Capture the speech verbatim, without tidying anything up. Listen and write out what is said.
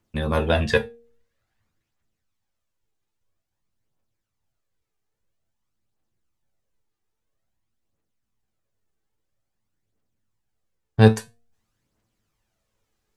oynuyorlar bence. Evet.